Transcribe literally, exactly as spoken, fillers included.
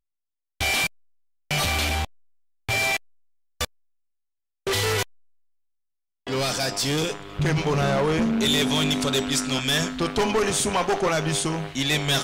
Gloire à Dieu. Élevons une fois de plus nos mains. Il est merveilleux.